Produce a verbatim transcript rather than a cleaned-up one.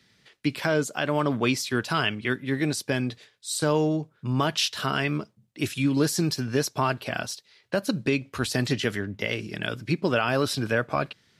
because I don't want to waste your time. You're you're going to spend so much time if you listen to this podcast. That's a big percentage of your day. You know, the people that I listen to their podcast,